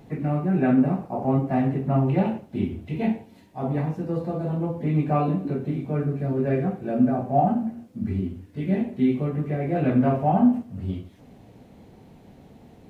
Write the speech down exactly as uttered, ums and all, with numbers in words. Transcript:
कितना हो गया लैम्डा अपॉन टाइम कितना हो गया टी, ठीक है। अब यहां से दोस्तों अगर हम लोग टी निकाल लें तो टी इक्वल टू क्या हो जाएगा लैम्डा अपॉन भी, ठीक है। टी इक्वल टू क्या आ गया लैम्डा अपॉन भी।